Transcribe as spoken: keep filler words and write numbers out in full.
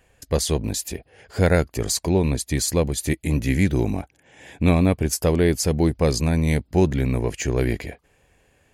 способности, характер, склонности и слабости индивидуума, но она представляет собой познание подлинного в человеке.